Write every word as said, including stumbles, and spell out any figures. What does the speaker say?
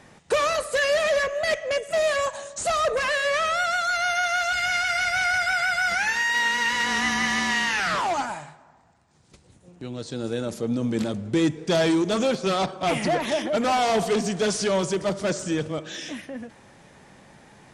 'Cause to you, you make me feel so well. Yung nga natin na femme non bien bétail ou dans ça. Non, félicitations, c'est pas facile.